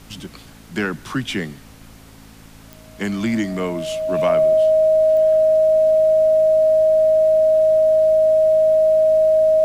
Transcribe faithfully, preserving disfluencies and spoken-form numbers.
they're preaching and leading those revivals.